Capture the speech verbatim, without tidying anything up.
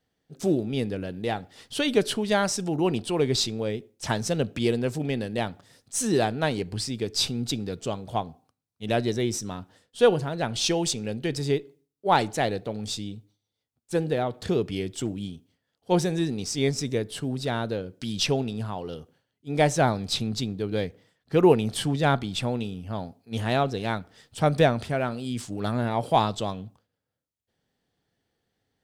负面的能量。所以一个出家师父，如果你做了一个行为产生了别人的负面能量，自然那也不是一个清净的状况。你了解这意思吗？所以我常常讲，修行人对这些外在的东西真的要特别注意，或甚至你今天是一个出家的比丘尼好了，应该是很清净，对不对？可如果你出家比丘尼，你还要怎样穿非常漂亮的衣服，然后还要化妆，